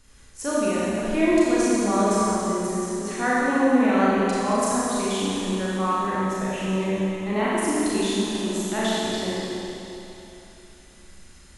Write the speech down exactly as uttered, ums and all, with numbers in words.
Sylvia, appearing to listen to all these confidences, was hearkening in reality to all this conversation between her father and the special near, and Abbott's invitation became especially attentive.